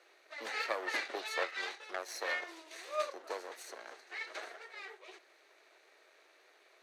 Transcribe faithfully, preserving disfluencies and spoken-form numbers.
encourage bits of me, myself, the desert side.